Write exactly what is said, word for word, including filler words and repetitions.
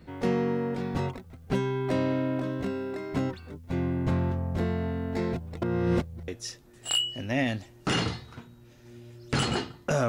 And then uh,